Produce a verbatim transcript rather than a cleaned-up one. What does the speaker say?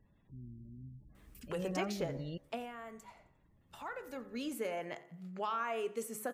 with addiction. And part of the reason why this is such